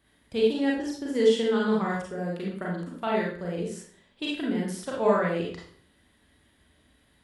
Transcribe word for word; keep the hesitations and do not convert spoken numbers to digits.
Taking up his position on the hearthrug in front of the fireplace, he commenced to orate.